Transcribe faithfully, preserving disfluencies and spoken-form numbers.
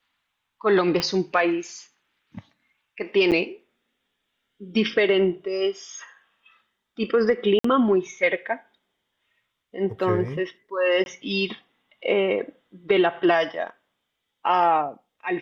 Colombia es un país que tiene diferentes tipos de clima muy cerca. Ok, Entonces puedes ir eh, de la playa a- al